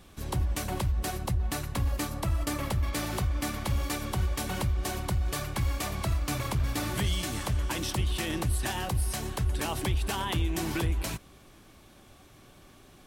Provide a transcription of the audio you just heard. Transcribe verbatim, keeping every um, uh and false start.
Wie ein Stich ins Herz traf mich dein Blick.